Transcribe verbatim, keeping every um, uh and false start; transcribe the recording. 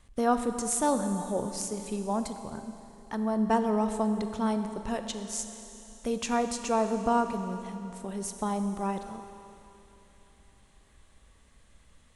They offered to sell him a horse if he wanted one, and when Bellerophon declined the purchase, they tried to drive a bargain with him for his fine bridle.